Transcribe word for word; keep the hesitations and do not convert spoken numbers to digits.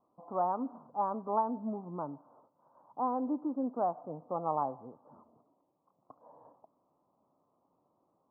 trends and land movements. And it is interesting to analyze it.